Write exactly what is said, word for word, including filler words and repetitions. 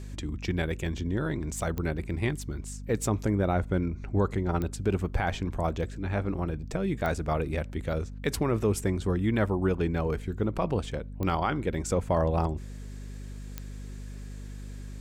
to genetic engineering and cybernetic enhancements. It's something that I've been working on. It's a bit of a passion project, and I haven't wanted to tell you guys about it yet because it's one of those things where you never really know if you're going to publish it. Well, now I'm getting so far along